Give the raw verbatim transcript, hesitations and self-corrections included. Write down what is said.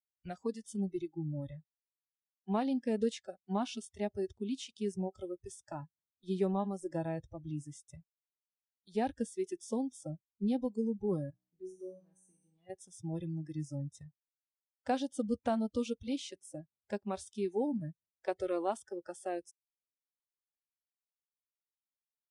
находится на берегу моря. Маленькая дочка Маша стряпает куличики из мокрого песка, ее мама загорает поблизости. Ярко светит солнце, небо голубое, бездонное соединяется с морем на горизонте. Кажется, будто оно тоже плещется, как морские волны, которые ласково касаются